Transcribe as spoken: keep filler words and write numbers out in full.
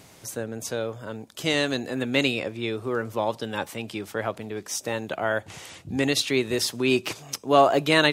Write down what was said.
them. And so um, Kim and, and the many of you who are involved in that, thank you for helping to extend our ministry this week. Well, again, I